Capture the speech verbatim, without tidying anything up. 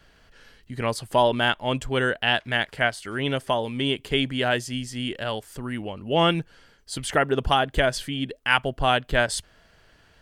You can also follow Matt on Twitter at Matt Castorina. Follow me at K B I Z Z L three one one. Subscribe to the podcast feed, Apple Podcasts,